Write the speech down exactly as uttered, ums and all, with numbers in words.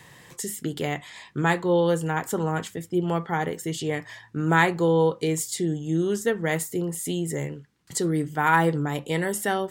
to speak at. My goal is not to launch fifty more products this year. My goal is to use the resting season to revive my inner self